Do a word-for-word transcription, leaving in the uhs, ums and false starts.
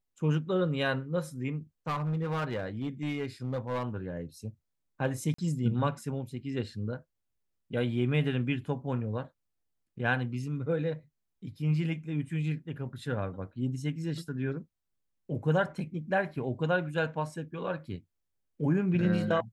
Çocukların yani nasıl diyeyim tahmini var ya yedi yaşında falandır ya hepsi. Hadi sekiz Hı diyeyim hı. maksimum sekiz yaşında. Ya yemin ederim bir top oynuyorlar. Yani bizim böyle ikinci ligle üçüncü ligle kapışır abi bak yedi sekiz yaşında diyorum. O kadar teknikler ki o kadar güzel pas yapıyorlar ki. Oyun bilinci daha Ee,